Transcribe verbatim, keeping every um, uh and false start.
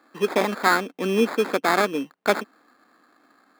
حسین خان انیس سو ستارہ میں قتل